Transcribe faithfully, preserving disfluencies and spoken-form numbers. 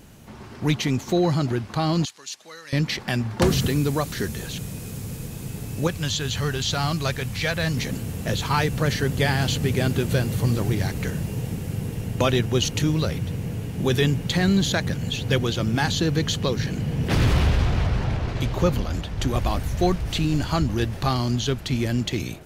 reaching four hundred pounds per square inch and bursting the rupture disc. Witnesses heard a sound like a jet engine as high-pressure gas began to vent from the reactor. But it was too late. Within ten seconds, there was a massive explosion, equivalent to about fourteen hundred pounds of T N T.